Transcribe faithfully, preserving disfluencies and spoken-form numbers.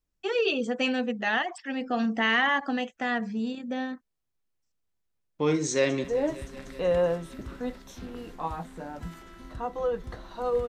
E aí, você tem novidades para me contar? Como é que tá a vida? Pois é, me... This is pretty awesome. Couple of cozy